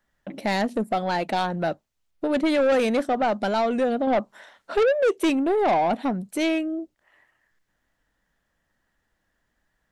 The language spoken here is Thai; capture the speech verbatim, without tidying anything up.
พอดแคสต์หรือฟังรายการแบบพวกวิทยุอะไรอย่างนี้ที่เขาแบบมาเล่าเรื่องแล้วต้องแบบเฮ้ยมันมีจริงด้วยเหรอถามจริง